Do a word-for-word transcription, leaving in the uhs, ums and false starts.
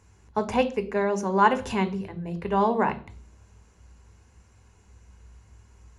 I'll take the girls a lot of candy and make it all right.